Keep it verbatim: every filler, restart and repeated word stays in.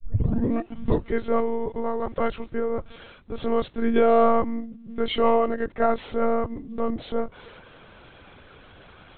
el que és l'empara sortida de la mestrilla d'això, en aquest cas, doncs,